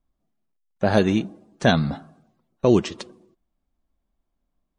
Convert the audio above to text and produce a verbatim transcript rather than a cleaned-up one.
فهذه تامة فوجد.